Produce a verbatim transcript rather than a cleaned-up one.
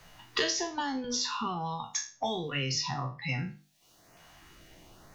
Does a man's heart always help him?